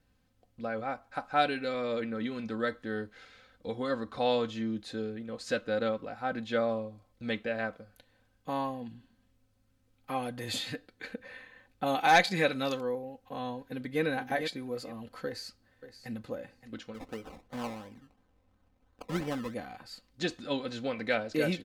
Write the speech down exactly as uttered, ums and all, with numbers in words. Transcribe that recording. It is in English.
Like how how did uh you know you and director or whoever called you to you know set that up? Like how did y'all make that happen? Um, I auditioned. uh, I actually had another role. Um, in the beginning, I actually was um Chris in the play. Which one? Um, he was one of the guys. Just oh, just one of the guys. Got yeah, he, you.